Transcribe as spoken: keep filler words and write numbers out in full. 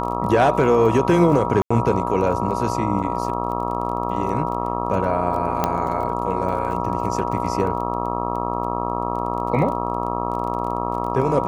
Ya, pero yo tengo una pregunta, Nicolás. No sé si, si bien para con la inteligencia artificial. ¿Cómo? Tengo una